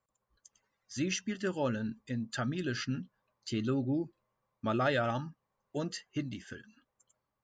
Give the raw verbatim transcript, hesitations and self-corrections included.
Sie spielte Rollen in tamilischen, Telugu, Malayalam und Hindi-Filmen.